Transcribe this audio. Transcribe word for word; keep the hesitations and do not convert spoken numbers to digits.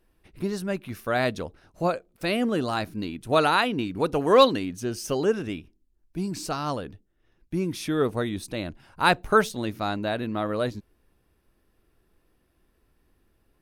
It can just make you fragile. What family life needs, what I need, what the world needs is solidity, being solid, being sure of where you stand. I personally find that in my relationship.